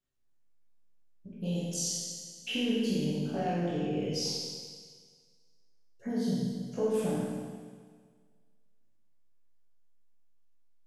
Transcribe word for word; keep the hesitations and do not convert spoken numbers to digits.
Its purity and clarity is present, forefront.